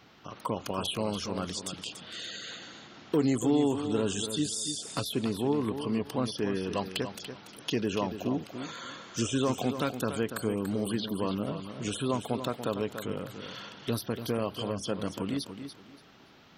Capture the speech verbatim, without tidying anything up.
corporation journalistique. Au niveau de la justice, à ce niveau, le premier point, c'est l'enquête qui est déjà en cours. Je suis en contact avec euh, mon vice-gouverneur, je suis en contact avec euh, l'inspecteur provincial de la police